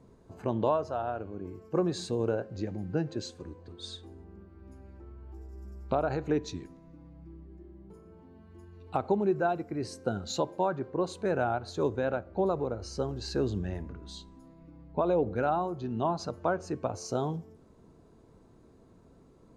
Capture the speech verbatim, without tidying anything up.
frondosa árvore promissora de abundantes frutos. Para refletir. A comunidade cristã só pode prosperar se houver a colaboração de seus membros. Qual é o grau de nossa participação